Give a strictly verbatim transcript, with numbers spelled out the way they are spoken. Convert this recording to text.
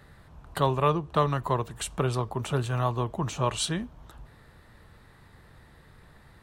Caldrà adoptar un acord exprés del Consell General del Consorci?